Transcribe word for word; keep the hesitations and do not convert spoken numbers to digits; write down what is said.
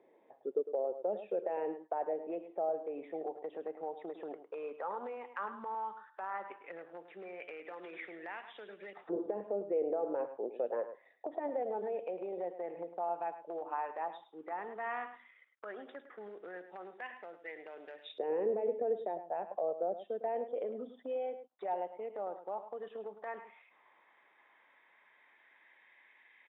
دو دو بازداشت شدن. بعد از یک سال به ایشون گفته شده که حکمشون اعدامه، اما بعد حکم اعدام ایشون لغو شده و نوزده سال زندان محکوم شدن. گفتن زندان‌های اوین، رزلحصار و گوهردشت بودن و با اینکه پانزده سال زندان داشتن ولی سال شصت و هفت آزاد شدن که امروز توی جلسه دادگاه خودشون گفتن